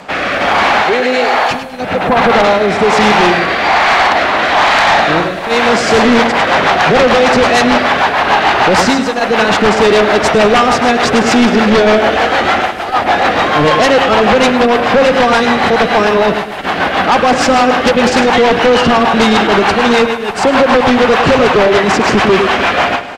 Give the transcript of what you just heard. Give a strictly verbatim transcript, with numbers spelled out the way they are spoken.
Really cheering up the crocodiles this evening. And a famous salute. What a way to end the season at the National Stadium. It's their last match this season here. And they end it on a winning note, qualifying for the final. Abbasad giving Singapore a first half lead for the twenty-eighth minute. Sundar Murthy with a killer goal in the sixty-fifth.